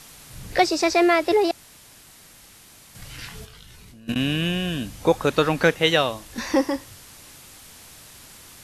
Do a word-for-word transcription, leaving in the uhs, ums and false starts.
Kasi sa xem mà thì là ừm, cô khởi tôi trong cơ thể rồi